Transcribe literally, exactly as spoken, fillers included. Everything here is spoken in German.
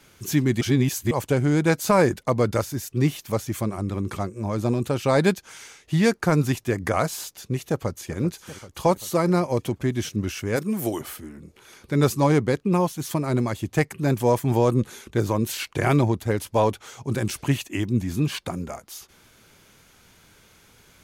Sie Medizin ist auf der Höhe der Zeit, aber das ist nicht, was sie von anderen Krankenhäusern unterscheidet. Hier kann sich der Gast, nicht der Patient, trotz seiner orthopädischen Beschwerden wohlfühlen. Denn das neue Bettenhaus ist von einem Architekten entworfen worden, der sonst Sternehotels baut und entspricht eben diesen Standards.